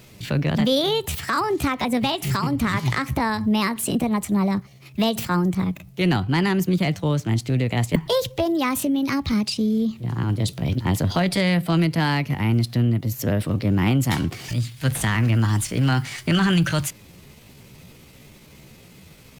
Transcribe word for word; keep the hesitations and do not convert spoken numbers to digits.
Weltfrauentag, also Weltfrauentag, achter März, internationaler Weltfrauentag. Genau, mein Name ist Michael Trost, mein Studiogast. Ich bin Yasemin Apache. Ja, und wir sprechen also heute Vormittag eine Stunde bis zwölf Uhr gemeinsam. Ich würde sagen, wir machen es wie immer, wir machen ihn kurz.